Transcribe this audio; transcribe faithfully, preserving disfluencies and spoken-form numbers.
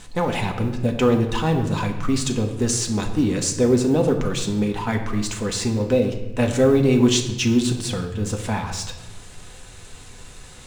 Now it happened that during the time of the high priesthood of this Matthias, there was another person made high priest for a single day, that very day which the Jews observed as a fast.